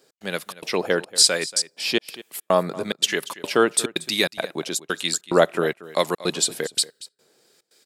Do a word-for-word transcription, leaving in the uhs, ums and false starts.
of cultural heritage sites shift from the Ministry of Culture to the D I A N, which is Turkey's Directorate of Religious Affairs.